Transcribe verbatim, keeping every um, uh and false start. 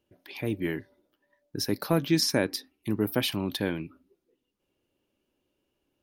behavior, the psychologist said in a professional tone.